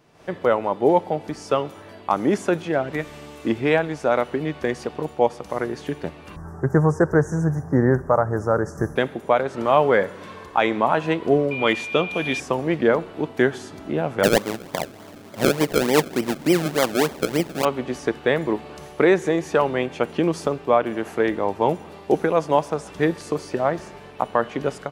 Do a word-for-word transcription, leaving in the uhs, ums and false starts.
tempo é uma boa confissão, a missa diária e realizar a penitência proposta para este tempo. O que você precisa adquirir para rezar este tempo quaresmal é a imagem ou uma estampa de São Miguel, o terço e a vela do Pai. Reze conosco de quinze de agosto a vinte e nove de setembro, presencialmente aqui no Santuário de Frei Galvão ou pelas nossas redes sociais a partir das